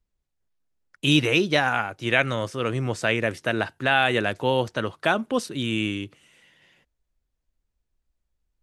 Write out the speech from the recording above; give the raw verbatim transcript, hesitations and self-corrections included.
Y de ahí ya tirarnos nosotros mismos a ir a visitar las playas, la costa, los campos y